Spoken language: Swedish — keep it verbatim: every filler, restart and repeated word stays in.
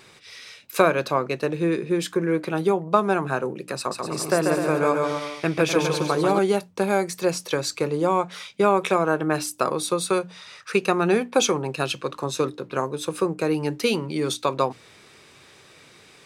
företaget? Eller hur, hur skulle du kunna jobba med de här olika sakerna istället för att en person som bara, jag har jättehög stresströskel eller jag, jag klarar det mesta, och så, så skickar man ut personen kanske på ett konsultuppdrag och så funkar ingenting just av dem.